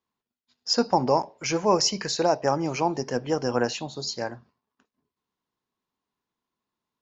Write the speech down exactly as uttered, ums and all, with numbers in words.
Cependant, je vois aussi que cela a permis aux gens d'établir des relations sociales.